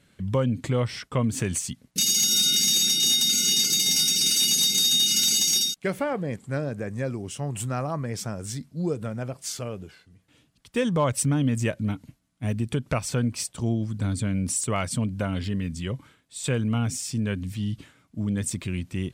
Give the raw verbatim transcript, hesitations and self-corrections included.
bonne cloche comme celle-ci. Que faire maintenant, Daniel, au son d'une alarme incendie ou d'un avertisseur de fumée? Quitter le bâtiment immédiatement. Aider toute personne qui se trouve dans une situation de danger immédiat, seulement si notre vie ou notre sécurité